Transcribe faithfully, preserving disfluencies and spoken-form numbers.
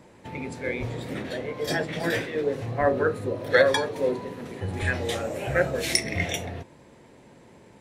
I think it's very interesting. It, it has more to do with our workflow. Right. Our workflow is different because we have a lot of prep work to do.